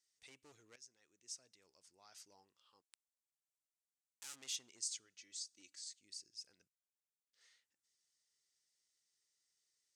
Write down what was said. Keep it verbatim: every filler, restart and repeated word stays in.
people who resonate with this ideal of lifelong harmony. Our mission is to reduce the excuses and the